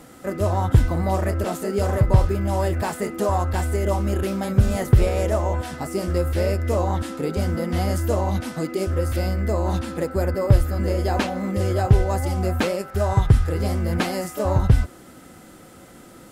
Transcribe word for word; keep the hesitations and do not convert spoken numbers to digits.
Como retrocedió, rebobinó el caseto, casero mi rima y mi espero, haciendo efecto, creyendo en esto, hoy te presento, recuerdo esto, un déjà vu, un déjà vu, haciendo efecto, creyendo en esto.